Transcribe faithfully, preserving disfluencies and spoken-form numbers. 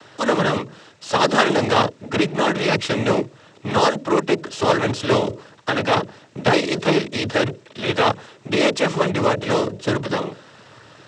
మనం మనం సాధారణంగా గ్రిగ్నార్డ్ రియాక్షన్ను నాన్ ప్రోటిక్ సాల్వెంట్స్లో అనగా డైఇథైల్ ఈథర్ లేదా డిహెచ్ఎఫ్ వంటి వాటిలో జరుపుతాం.